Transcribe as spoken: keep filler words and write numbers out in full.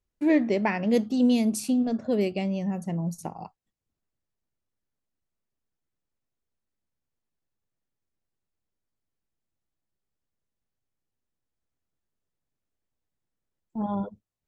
就是得把那个地面清的特别干净，它才能扫啊。嗯，